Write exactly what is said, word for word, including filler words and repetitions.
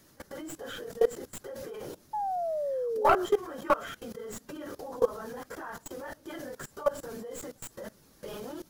триста шестьдесят степеней. Uopćemo još i da je zbir uglova na kratima jednak sto osamdeset stepeni